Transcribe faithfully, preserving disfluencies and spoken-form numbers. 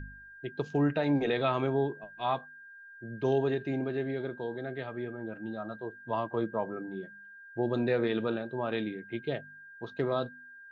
एक तो full time मिलेगा हमें वो। आप दो बजे तीन बजे भी अगर कहोगे ना कि अभी हमें घर नहीं जाना, तो वहां कोई प्रॉब्लम नहीं है। वो बंदे अवेलेबल हैं तुम्हारे लिए, ठीक है। उसके बाद